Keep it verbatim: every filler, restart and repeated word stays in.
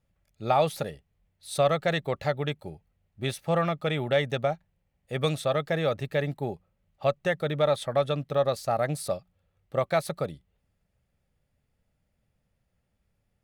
ଲାଓସ୍‌ରେ, ସରକାରୀ କୋଠାଗୁଡ଼ିକୁ ବିସ୍ଫୋରଣ କରି ଉଡ଼ାଇଦେବା ଏବଂ ସରକାରୀ ଅଧିକାରୀଙ୍କୁ ହତ୍ୟା କରିବାର ଷଡ଼ଯନ୍ତ୍ରର ସାରାଂଶ ପ୍ରକାଶ କରି